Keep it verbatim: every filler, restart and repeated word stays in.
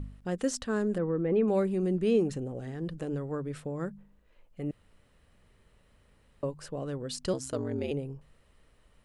By this time, there were many more human beings in the land than there were before, and folks while there were still some remaining.